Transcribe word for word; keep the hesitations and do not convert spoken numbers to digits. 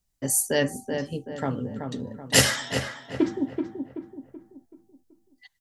The, the, he probably, probably, probably.